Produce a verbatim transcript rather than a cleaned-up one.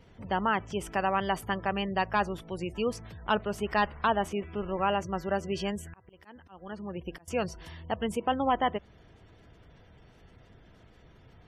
de maig, i és que davant l'estancament de casos positius, el Procicat ha decidit prorrogar les mesures vigents aplicant algunes modificacions. La principal novetat és